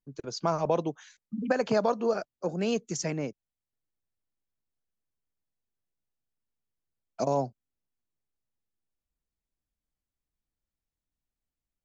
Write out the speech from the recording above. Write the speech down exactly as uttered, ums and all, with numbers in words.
كنت بسمعها برضو. خدي بالك هي برضو اغنيه تسعينات. اه